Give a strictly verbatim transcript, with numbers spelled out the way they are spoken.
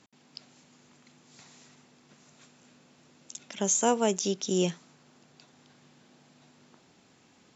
красава дикие